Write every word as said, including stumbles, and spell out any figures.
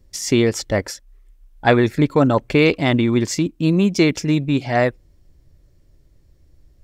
sales tax. I will click on OK, and you will see immediately we have